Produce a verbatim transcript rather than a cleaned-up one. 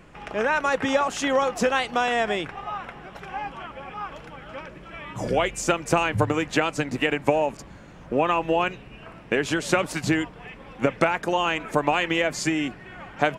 And that might be all she wrote tonight in Miami. Quite some time for Malik Johnson to get involved. One-on-one, there's your substitute. The back line for Miami F C have